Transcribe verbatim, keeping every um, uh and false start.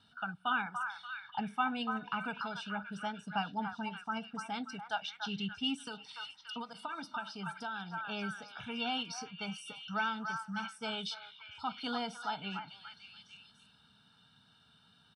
on farms. And farming agriculture represents about one point five percent of Dutch G D P. So what the Farmers' Party has done is create this brand, this message, populist, slightly